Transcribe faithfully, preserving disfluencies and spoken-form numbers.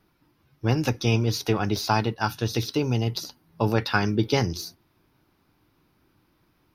When the game is still undecided after sixty minutes, overtime begins.